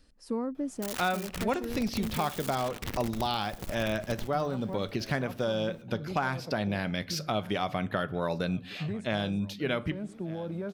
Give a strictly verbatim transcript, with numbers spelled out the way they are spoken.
Sword beset. Um, one of the things you talk about a lot uh, as well in the book is kind of the the class dynamics of the avant-garde world, and and you know people.